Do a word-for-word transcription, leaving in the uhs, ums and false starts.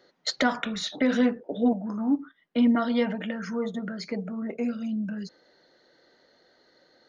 Stārtos Pereroglou est marié avec la joueuse de basket-ball Erin Buss.